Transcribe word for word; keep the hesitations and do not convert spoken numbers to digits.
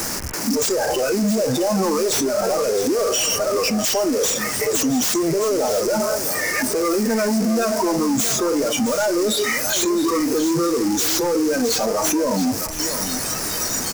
O sea, que la Biblia ya no es la palabra de Dios para los masones, es un símbolo de la verdad, pero leer la Biblia como historias morales sin contenido de historia de salvación.